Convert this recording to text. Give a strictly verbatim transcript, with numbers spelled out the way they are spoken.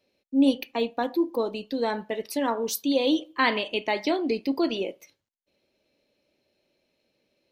Nik aipatuko ditudan pertsona guztiei Ane eta Jon deituko diet.